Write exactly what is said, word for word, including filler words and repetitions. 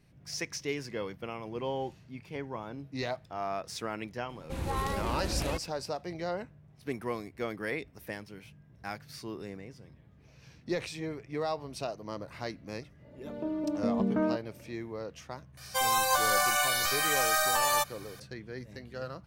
six days ago, we've been on a little U K run. Yeah. Uh, surrounding Download. Nice, nice. How's that been going? It's been growing, going great. The fans are absolutely amazing. Yeah, because you, your album's out at the moment, Hate Me. Yep. Uh, I've been playing a few uh, tracks and uh, been playing the video as well. I've got a little T V Thank thing you. going on.